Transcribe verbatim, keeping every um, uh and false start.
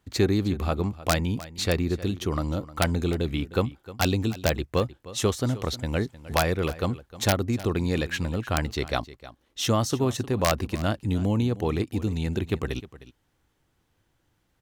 ചെറിയ വിഭാഗം പനി, ശരീരത്തിൽ ചുണങ്ങ്, കണ്ണുകളുടെ വീക്കം അല്ലെങ്കിൽ തടിപ്പ്, ശ്വസന പ്രശ്നങ്ങൾ, വയറിളക്കം, ഛർദ്ദി തുടങ്ങിയ ലക്ഷണങ്ങൾ കാണിച്ചേക്കാം. ശ്വാസകോശത്തെ ബാധിക്കുന്ന ന്യുമോണിയ പോലെ ഇത് നിയന്ത്രിക്കപ്പെടില്ല.